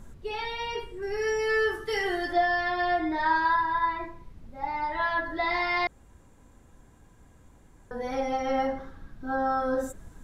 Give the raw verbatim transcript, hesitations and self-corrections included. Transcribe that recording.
Gave proof through the night that our blessed there. Oh,